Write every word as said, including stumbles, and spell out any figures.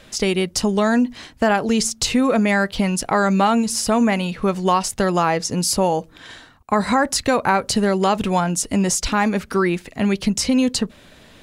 stated to learn that at least two Americans are among so many who have lost their lives in Seoul. Our hearts go out to their loved ones in this time of grief, and we continue to